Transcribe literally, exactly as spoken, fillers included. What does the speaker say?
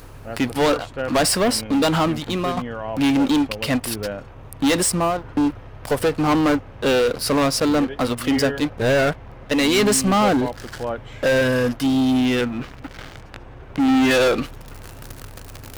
Wir wollen, weißt du was? Und dann haben die immer gegen ihn gekämpft. Jedes Mal, Prophet Muhammad, äh, sallallahu alaihi wasallam, also Frieden sagt ihm, ja, ja. Wenn er jedes Mal äh, die, die,